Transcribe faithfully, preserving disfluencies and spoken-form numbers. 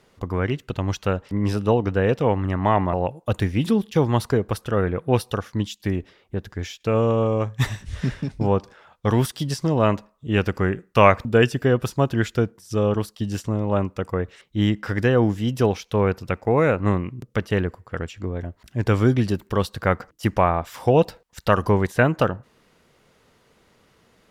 поговорить, потому что незадолго до этого мне мама сказала: а ты видел, что в Москве построили? Остров мечты. Я такой: что? Вот. Русский Диснейленд. И я такой: так, дайте-ка я посмотрю, что это за русский Диснейленд такой. И когда я увидел, что это такое, ну, по телеку, короче говоря, это выглядит просто как, типа, вход в торговый центр.